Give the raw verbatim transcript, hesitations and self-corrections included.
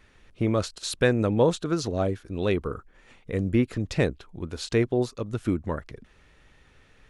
He must spend the most of his life in labor and be content with the staples of the food market.